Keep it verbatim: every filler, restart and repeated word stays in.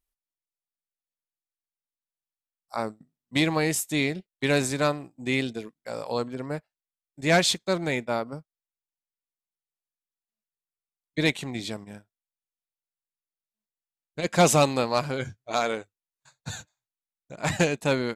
Abi, bir Mayıs değil, bir Haziran değildir. Ya da olabilir mi? Diğer şıklar neydi abi? Bir Ekim diyeceğim ya. Ve kazandım abi. Abi. Tabii